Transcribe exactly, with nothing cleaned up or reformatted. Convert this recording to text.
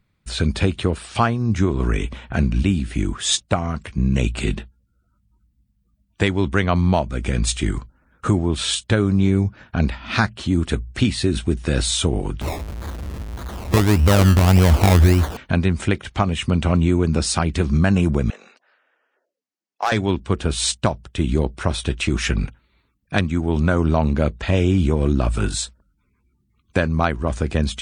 and take your fine jewelry and leave you stark naked. They will bring a mob against you, who will stone you and hack you to pieces with their swords. They will burn down your houses and inflict punishment on you in the sight of many women. I will put a stop to your prostitution, and you will no longer pay your lovers. Then my wrath against